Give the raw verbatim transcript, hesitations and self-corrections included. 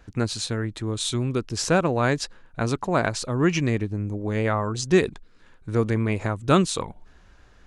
It's necessary to assume that the satellites as a class originated in the way ours did, though they may have done so.